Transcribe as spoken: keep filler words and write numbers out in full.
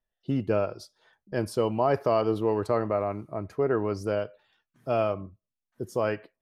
He does. And so my thought is what we're talking about on, on Twitter was that um, it's like,